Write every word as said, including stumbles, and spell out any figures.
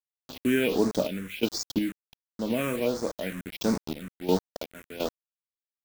Höhe unter einem Schiffstyp normalerweise einen bestimmten Entwurf einer Werft.